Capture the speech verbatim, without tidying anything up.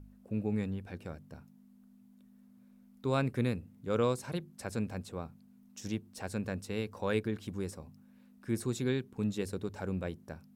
공공연히 밝혀왔다. 또한 그는 여러 사립자선단체와 주립자선단체에 거액을 기부해서 그 소식을 본지에서도 다룬 바 있다.